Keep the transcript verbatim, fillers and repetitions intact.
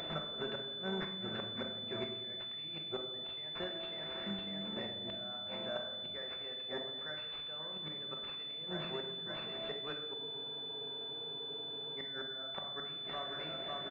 the diamonds, you'll get your X P, go enchant it, enchant it, enchant it, and uh, and, uh, you guys get gold precious stone made of obsidian, with precious, with your uh, property, property, property.